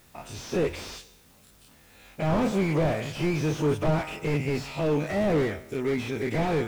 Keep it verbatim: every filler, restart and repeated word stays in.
That's a six. Now, as we read, Jesus was back in his home area, the region of the Galilee.